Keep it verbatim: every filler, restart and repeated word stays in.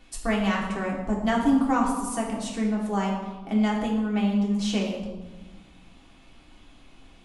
sprang after it, but nothing crossed the second stream of light, and nothing remained in the shade.